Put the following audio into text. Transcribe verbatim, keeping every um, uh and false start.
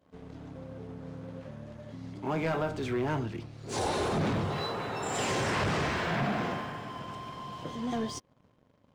All I got left is reality. Never